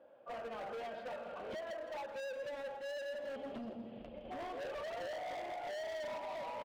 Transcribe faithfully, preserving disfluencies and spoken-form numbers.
Sobe na festa, quero saber quem é